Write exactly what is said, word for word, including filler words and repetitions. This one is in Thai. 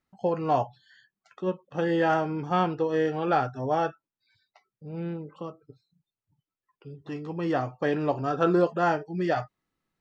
คนหรอก ก็พยายามห้ามตัวเองแล้วแหละแต่ว่า อืมก็จริงๆก็ไม่อยากเป็นหรอกนะ ถ้าเลือกได้ก็ไม่อยาก